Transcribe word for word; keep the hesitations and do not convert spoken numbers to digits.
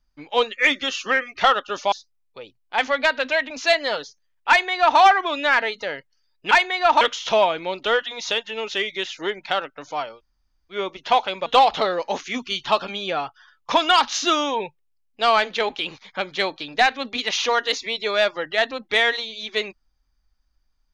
On Aegis Rim character files. Wait, I forgot the thirteen Sentinels. I make a horrible narrator. I make a Next time on thirteen Sentinels Aegis Rim character files, we will be talking about daughter of Yuki Takamiya, Konatsu! No, I'm joking. I'm joking. That would be the shortest video ever. That would barely even...